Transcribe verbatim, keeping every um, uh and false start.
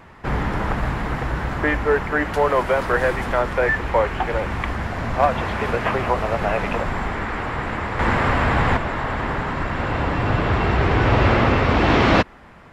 Speedbird three four November, heavy contact departure. Good night. Archer, Speedbird three four November, heavy contact.